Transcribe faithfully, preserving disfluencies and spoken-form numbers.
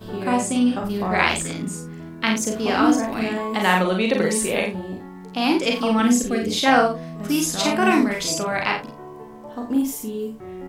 Here Crossing New Horizons. I'm Sophia Osborne. And I'm Olivia DeBercier. And if you want to support the show, please check out our merch store at Help Me See